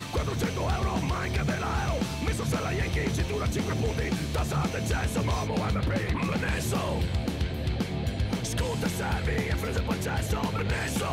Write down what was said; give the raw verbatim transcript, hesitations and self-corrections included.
quattrocento euro, ma in candela messo se la Yankee, cintura cinque punti, tassa del cesso, Momo M P, Benesso. Scooter servi e frese il processo, Benesso.